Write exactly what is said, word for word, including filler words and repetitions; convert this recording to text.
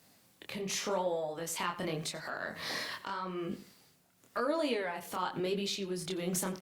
control this happening to her. Um, earlier, I thought maybe she was doing something